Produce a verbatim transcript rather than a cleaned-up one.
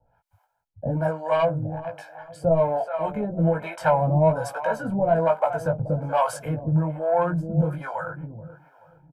And I love that. So we'll get into more detail on all this, but this is what I love about this episode the most. It rewards the viewer.